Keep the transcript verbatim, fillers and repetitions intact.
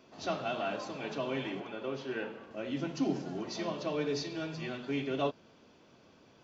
上台来送给赵薇礼物呢，都是呃一份祝福，希望赵薇的新专辑呢可以得到。